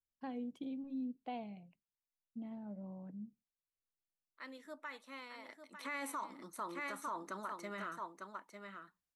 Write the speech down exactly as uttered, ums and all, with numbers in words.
ไทยที่มีแต่หน้าร้อนอันนี้คือไปแค่อันนี้คือไปแค่แค่สองสองแค่สองสองจังหวัดสองใช่ไหมคะสองจังหวัดใช่ไหมคะ